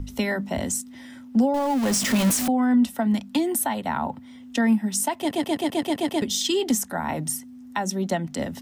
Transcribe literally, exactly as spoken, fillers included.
therapist, Laurel was transformed from the inside out during her second, which she describes as redemptive.